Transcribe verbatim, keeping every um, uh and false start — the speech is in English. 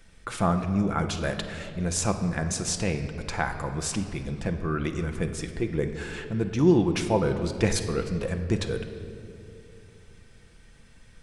found a new outlet in a sudden and sustained attack on the sleeping and temporarily inoffensive pigling, and the duel which followed was desperate and embittered.